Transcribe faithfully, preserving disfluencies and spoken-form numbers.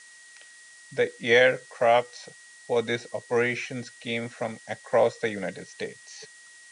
The aircrafts for these operations came from across the United States.